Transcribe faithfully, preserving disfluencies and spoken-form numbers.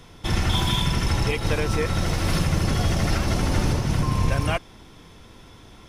एक तरह से